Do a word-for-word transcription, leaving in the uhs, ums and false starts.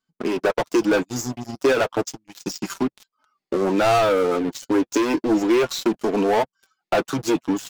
et d'apporter de la visibilité à la pratique du cécifoot, on a euh, souhaité ouvrir ce tournoi à toutes et tous.